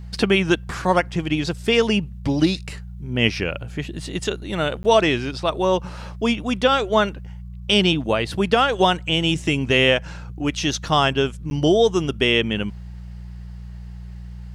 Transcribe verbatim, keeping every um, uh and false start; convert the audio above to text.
to me that productivity is a fairly bleak measure. It's, it's a, you know, what is? It's like, well, we, we don't want any waste. We don't want anything there which is kind of more than the bare minimum.